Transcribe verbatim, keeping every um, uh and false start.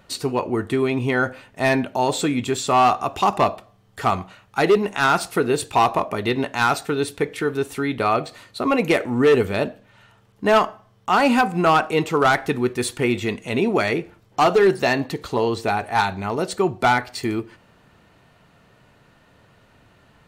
to what we're doing here. And also you just saw a pop-up come. I didn't ask for this pop-up. I didn't ask for this picture of the three dogs. So I'm going to get rid of it. Now, I have not interacted with this page in any way other than to close that ad. Now let's go back to